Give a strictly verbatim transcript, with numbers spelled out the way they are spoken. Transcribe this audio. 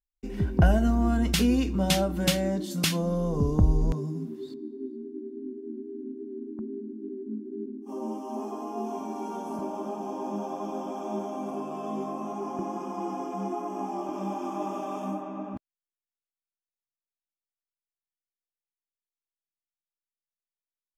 I don't wanna eat my vegetables.